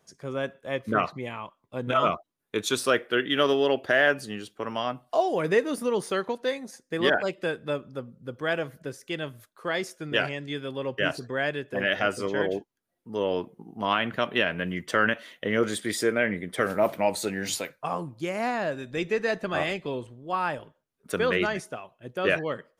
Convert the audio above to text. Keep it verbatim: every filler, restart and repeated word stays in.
because that, that freaks no. me out. Uh, no. no, it's just like they're you know the little pads and you just put them on. Oh, are they those little circle things? They look yeah. like the, the the the bread of the skin of Christ, and they yeah. hand you the little piece yes. of bread at the and it has a church. little little line come yeah, and then you turn it, and you'll just be sitting there, and you can turn it up, and all of a sudden you're just like, oh yeah, they did that to my oh. ankle. It was wild. It's it feels amazing. nice though. It does yeah. work.